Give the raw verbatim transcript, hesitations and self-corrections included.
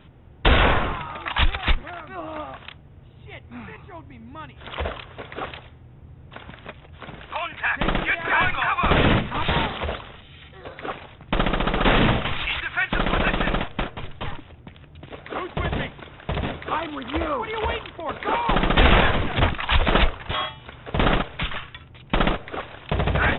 Shit, bitch owed me money. Contact! Get down, cover! In defensive position! Who's with me? I'm with you! What are you waiting for? Go!